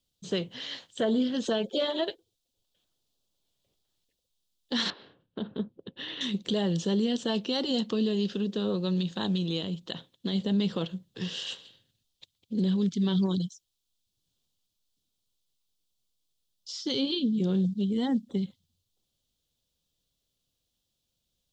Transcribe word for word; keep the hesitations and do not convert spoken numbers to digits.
Sí, salís a saquear. Claro, salí a saquear y después lo disfruto con mi familia. Ahí está, ahí está mejor. Las últimas horas. Sí, olvídate.